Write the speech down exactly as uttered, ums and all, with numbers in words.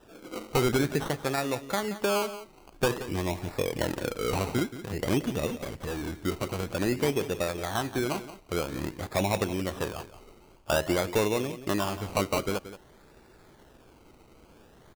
Porque con este personal los cantos... Pues, no, no, eso es así, lógicamente, claro, los pasos médicos que te pagan las antes y demás, pero las que vamos aprendiendo a hacer. Para tirar cordones no nos hace falta